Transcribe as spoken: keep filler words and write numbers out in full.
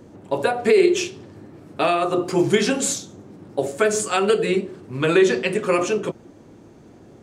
of that page are the provisions, offences under the Malaysian Anti-Corruption Commission.